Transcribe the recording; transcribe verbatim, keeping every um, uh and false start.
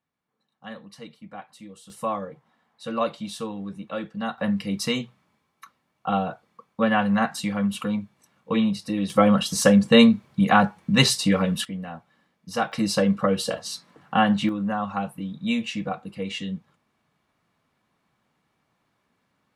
and it will take you back to your Safari. So like you saw with the Open App M K T, uh, when adding that to your home screen, all you need to do is very much the same thing. You add this to your home screen now. Exactly the same process. And you will now have the YouTube application